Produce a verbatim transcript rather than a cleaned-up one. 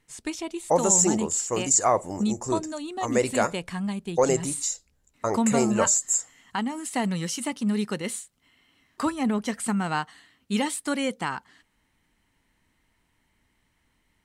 Other singles from this album include America, On a Ditch, and Kane Lost. アナウンサーの吉崎のり子です。今夜のお客様はイラストレーター